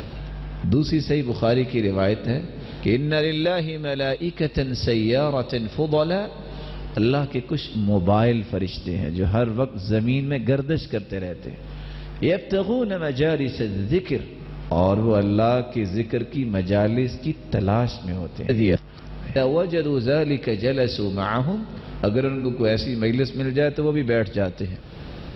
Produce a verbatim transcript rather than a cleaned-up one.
दूसरी सही बुखारी की रिवायत है कि इन्ना लिल्लाहि मलाइकतन सय्यारतन फुदला, अल्लाह के कुछ मोबाइल फरिश्ते हैं जो हर वक्त ज़मीन में गर्दिश करते रहते हैं। यब्तगून मजालिस ज़िक्र, और वो अल्लाह के ज़िक्र की मजालिस की तलाश में होते हैं। वजदू ज़ालिका जलसू मअहुम, अगर उनको कोई ऐसी मजलिस मिल जाए तो वो भी बैठ जाते हैं।